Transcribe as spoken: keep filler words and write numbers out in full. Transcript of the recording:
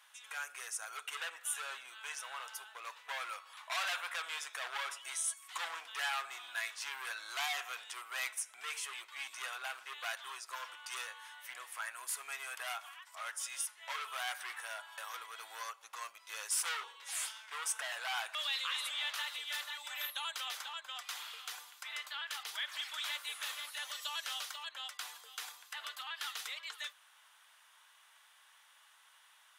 You can't guess. Okay, let me tell you, based on one or two polo polo, All African Music Awards is going down in Nigeria live and direct. Make sure you be there. Olamide Bado is going to be there. Phyno Phyno, so many other artists all over Africa and all over the world, they're going to be there. So, don't skylark. When people hear the baby, they go turn up, turn up. They go turn up. Ladies, they